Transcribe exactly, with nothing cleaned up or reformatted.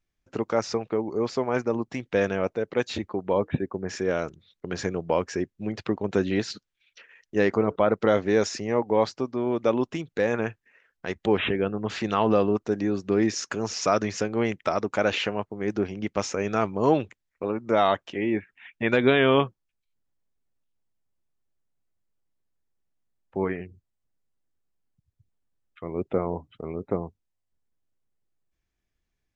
trocação, que eu, eu sou mais da luta em pé, né? Eu até pratico o boxe, comecei a comecei no boxe aí muito por conta disso. E aí quando eu paro pra ver assim, eu gosto do da luta em pé, né? Aí, pô, chegando no final da luta ali, os dois cansados, ensanguentados, o cara chama pro meio do ringue pra sair na mão. Falei, ah, que isso. Ainda ganhou. Foi. Falou tão, falou tão.